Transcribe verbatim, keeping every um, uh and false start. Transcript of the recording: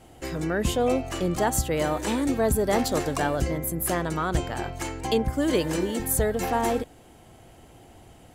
commercial, industrial, and residential developments in Santa Monica, including LEED certified